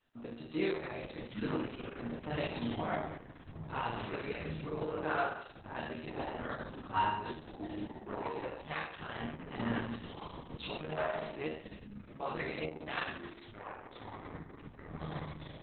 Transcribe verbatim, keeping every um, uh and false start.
what to do, I just really can't empathetic anymore. Um, so we had this rule about uh, the do that in our classes, really at snack time, and the children are sit while they're eating snacks.